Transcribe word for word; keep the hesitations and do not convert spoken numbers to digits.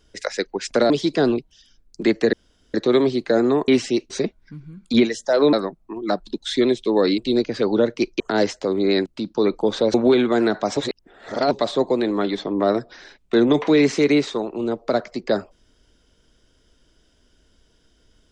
está secuestrado mexicano de territorio mexicano ese, ese uh-huh. y el Estado, ¿no? La abducción estuvo ahí, tiene que asegurar que a este tipo de cosas no vuelvan a pasar. O sea, pasó con el Mayo Zambada, pero no puede ser eso una práctica